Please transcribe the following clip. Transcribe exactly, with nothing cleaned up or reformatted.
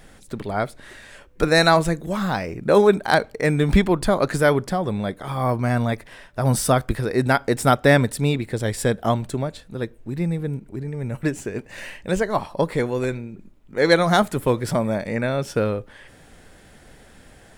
stupid laughs. But then I was like, why? No one, I, and then people tell, because I would tell them like, oh man, like that one sucked because it not, it's not them, it's me because I said um too much. They're like, we didn't even, we didn't even notice it, and it's like, oh, okay, well then maybe I don't have to focus on that, you know. So